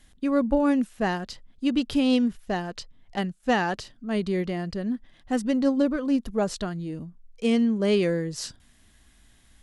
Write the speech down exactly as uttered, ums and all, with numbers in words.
You were born fat, you became fat, and fat, my dear Danton, has been deliberately thrust on you, in layers.